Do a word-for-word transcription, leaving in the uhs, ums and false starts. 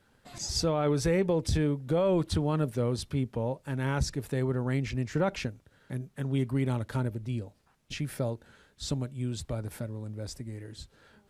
So I was able to go to one of those people and ask if they would arrange an introduction. And, and we agreed on a kind of a deal. She felt somewhat used by the federal investigators.